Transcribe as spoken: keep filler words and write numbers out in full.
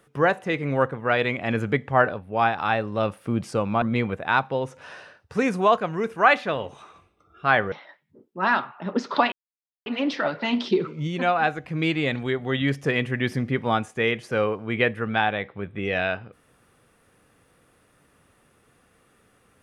breathtaking work of writing and is a big part of why I love food so much. Me with apples. Please welcome Ruth Reichl. Hi, Ruth. Wow, that was quite an intro. Thank you. You know, as a comedian, we, we're used to introducing people on stage, so we get dramatic with the... Uh,